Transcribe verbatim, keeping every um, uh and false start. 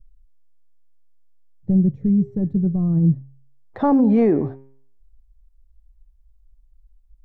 Then the trees said to the vine, "Come you."